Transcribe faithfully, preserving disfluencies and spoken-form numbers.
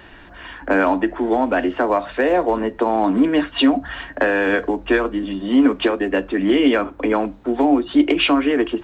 Euh, en découvrant bah, les savoir-faire, en étant en immersion euh, au cœur des usines, au cœur des ateliers et, et en pouvant aussi échanger avec les